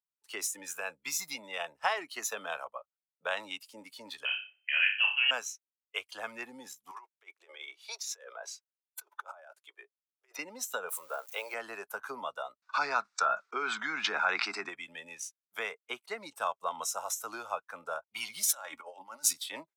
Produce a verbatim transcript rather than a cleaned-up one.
Podcast'imizden bizi dinleyen herkese merhaba. Ben Yetkin Dikinciler. Evet, eklemlerimiz durup beklemeyi hiç sevmez. Tıpkı hayat gibi. Bedenimiz tarafından engellere takılmadan hayatta özgürce hareket edebilmeniz ve eklem iltihaplanması hastalığı hakkında bilgi sahibi olmanız için